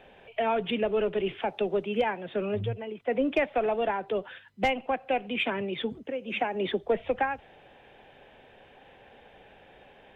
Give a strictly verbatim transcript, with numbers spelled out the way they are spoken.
Oggi lavoro per il Fatto Quotidiano, sono una giornalista d'inchiesta, ho lavorato ben quattordici anni su tredici anni su questo caso.